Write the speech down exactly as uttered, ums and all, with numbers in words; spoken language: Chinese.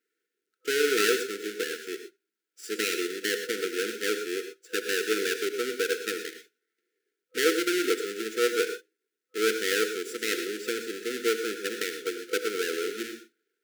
终于又重新转世，斯大林被碰得圆头时，才改变了对中国的看法。毛泽东也曾经说过，国潮是斯大林相信中国共产党的一个重要原因。